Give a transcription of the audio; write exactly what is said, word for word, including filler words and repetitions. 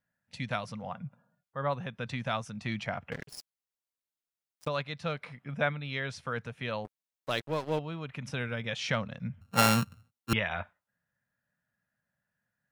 two thousand one. We're about to hit the two thousand two chapters. So, like, it took that many years for it to feel like what what we would consider, I guess, shonen. Um, yeah.